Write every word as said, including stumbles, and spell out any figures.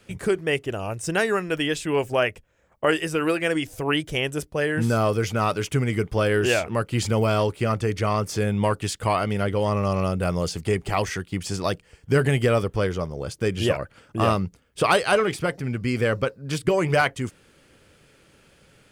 he could make it on. So now you run into the issue of, like, or is there really going to be three Kansas players? No, there's not. There's too many good players. Yeah. Marquise Noel, Keontae Johnson, Marcus Carr. I mean, I go on and on and on down the list. If Gabe Kauscher keeps his, like, they're going to get other players on the list. They just yeah. are. Yeah. Um, so I, I don't expect him to be there. But just going back to